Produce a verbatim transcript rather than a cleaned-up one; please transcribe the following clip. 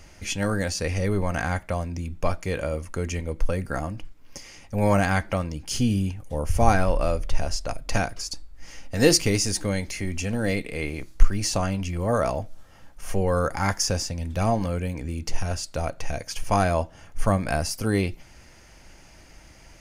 We're going to say, hey, we want to act on the bucket of Gojingo Playground, and we want to act on the key or file of test.txt. In this case, it's going to generate a pre-signed U R L for accessing and downloading the test.txt file from S three.